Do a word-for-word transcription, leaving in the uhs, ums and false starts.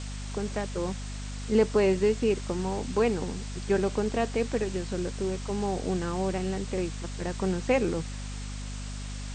contrato, le puedes decir como, bueno, yo lo contraté, pero yo solo tuve como una hora en la entrevista para conocerlo.